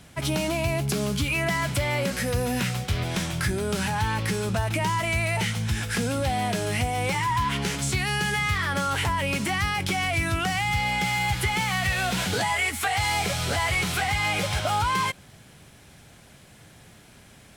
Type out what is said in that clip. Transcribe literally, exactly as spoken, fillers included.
先に途切れてゆく空白ばかり増える部屋、チューナーの針だけ揺れてる。 Let it fade, let it fade、oh